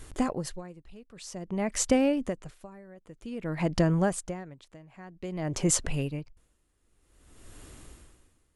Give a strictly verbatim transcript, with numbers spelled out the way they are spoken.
That was why the paper said next day that the fire at the theater had done less damage than had been anticipated.